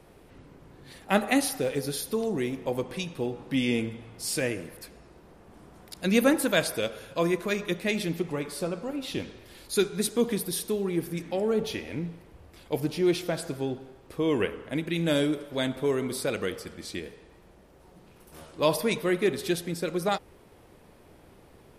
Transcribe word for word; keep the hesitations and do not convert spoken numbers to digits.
And Esther is a story of a people being saved. And the events of Esther are the occasion for great celebration. So this book is the story of the origin of the Jewish festival Purim. Anybody know when Purim was celebrated this year? Last week, very good. It's just been celebrated. Was that